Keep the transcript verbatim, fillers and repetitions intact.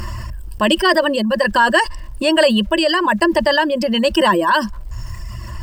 படிக்காதவன் என்பதற்காக எங்களை இப்படியெல்லாம் மட்டம் தட்டலாம் என்று நினைக்கிறாயா?